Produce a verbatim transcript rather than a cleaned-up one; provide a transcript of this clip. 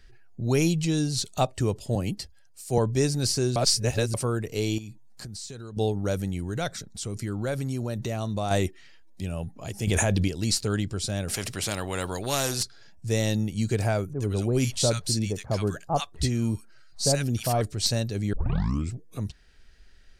wages up to a point for businesses that has suffered a considerable revenue reduction. So if your revenue went down by, you know, I think it had to be at least thirty percent or fifty percent or whatever it was, then you could have, there, there was a wage subsidy that covered up to seventy-five percent of your